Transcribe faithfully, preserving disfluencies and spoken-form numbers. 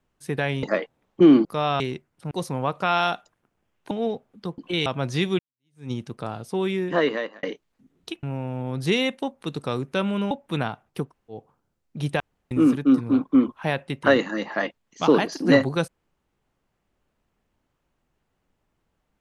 世代はい。うん。が、えーそのこその若者とか、まあ、ジブリ、ディズニーとか、そういうはいはいはい。結構 J-ジェイポップ とか歌物ポップな曲をギターにするっうんうんていうのがうんうん。流行ってはいて、はいはい。まあ流行ってるそうですね。というか僕が